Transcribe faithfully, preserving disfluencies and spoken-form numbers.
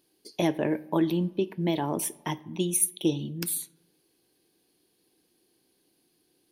ever Olympic medals at these Games.